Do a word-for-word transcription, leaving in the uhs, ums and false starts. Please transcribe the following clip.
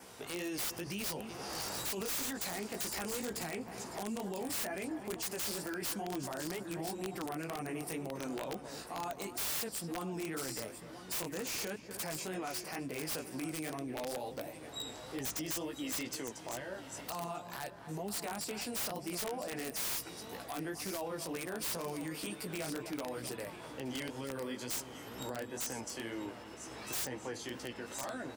is the diesel. So this is your tank. It's a ten liter tank. On the low setting, which this is a very small environment, you won't need to run it on anything more than low. Uh, it sips one liter a day. So this should potentially last ten days of leaving it on low all day. Is diesel easy to acquire? Uh, at most gas stations sell diesel, and it's under two dollars a liter, so your heat could be under two dollars a day. And you literally just ride this into the same place you take your car?